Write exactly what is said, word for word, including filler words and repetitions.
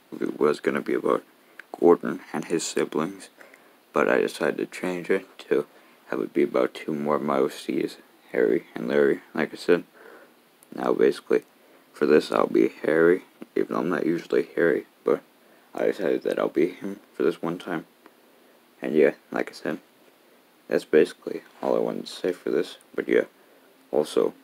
it was going to be about Gordon and his siblings, but I decided to change it to have it be about two more Mouseys, Harry and Larry, like I said. Now basically, for this I'll be Harry, even though I'm not usually Harry, but I decided that I'll be him for this one time. And yeah, like I said, that's basically all I wanted to say for this, but yeah, also,